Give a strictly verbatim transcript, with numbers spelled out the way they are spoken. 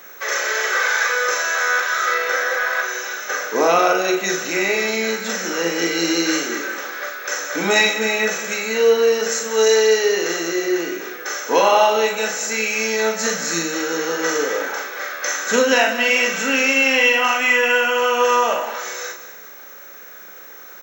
What a good game to play, to make me feel this way. All we can seem to do, to let me dream of you.